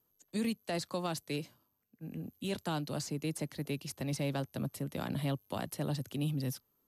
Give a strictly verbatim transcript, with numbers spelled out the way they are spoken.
yrittäisi kovasti irtaantua siitä itsekritiikistä, niin se ei välttämättä silti ole aina helppoa. Että sellaisetkin ihmiset,